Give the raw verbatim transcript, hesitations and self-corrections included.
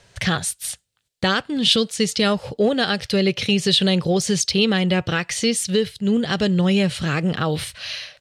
Podcasts. Datenschutz ist ja auch ohne aktuelle Krise schon ein großes Thema in der Praxis, wirft nun aber neue Fragen auf.